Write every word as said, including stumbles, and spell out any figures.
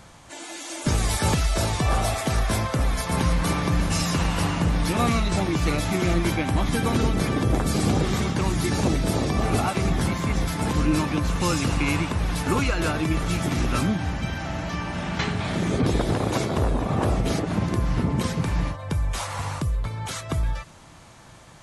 Giornano di San Michele, la fine di Ben, Macedonien, pour une ambiance folle et féerique. L'eau, il y a le arithmétique de l'amour.